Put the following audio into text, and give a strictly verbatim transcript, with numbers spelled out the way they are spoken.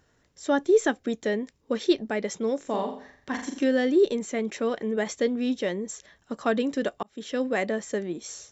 Swathis of Britain were hit by the snowfall, particularly in central and western regions, according to the official weather service.